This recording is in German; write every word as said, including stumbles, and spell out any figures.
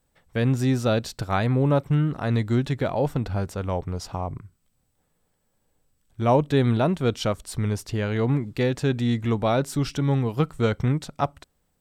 wenn sie seit drei Monaten eine gültige Aufenthaltserlaubnis haben. Laut dem Landwirtschaftsministerium gelte die Globalzustimmung rückwirkend ab